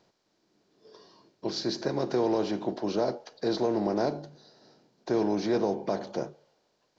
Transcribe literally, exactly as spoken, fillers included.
El sistema teològic oposat és l'anomenat Teologia del Pacte.